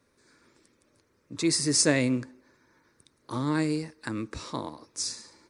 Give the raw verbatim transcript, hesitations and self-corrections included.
And Jesus is saying, I am part